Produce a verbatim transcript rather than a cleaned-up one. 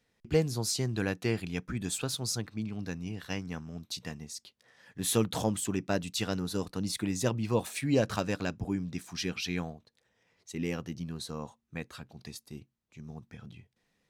Les plaines anciennes de la Terre, il y a plus de soixante-cinq millions d'années, règne un monde titanesque. Le sol tremble sous les pas du tyrannosaure tandis que les herbivores fuient à travers la brume des fougères géantes. C'est l'ère des dinosaures, maîtres incontestés du monde perdu.